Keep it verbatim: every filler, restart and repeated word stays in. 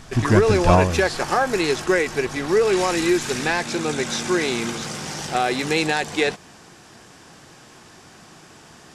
If you really want to check, the harmony is great, but if you really want to use the maximum extremes, uh, you may not get